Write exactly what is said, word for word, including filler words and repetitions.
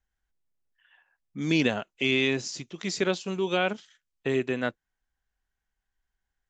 Mira, eh, si tú quisieras un lugar eh, de